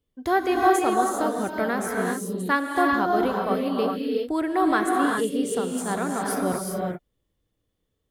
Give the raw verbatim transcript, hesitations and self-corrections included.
ବୁଦ୍ଧଦେବ ସମସ୍ତ ଘଟଣା ଶୁଣି ଶାନ୍ତ ଭାବରେ କହିଲେ, ପୂର୍ଣ୍ଣମାସୀ ଏହି ସଂସାର ନଶ୍ୱର।